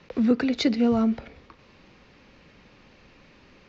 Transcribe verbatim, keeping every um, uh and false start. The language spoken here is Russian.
выключи две лампы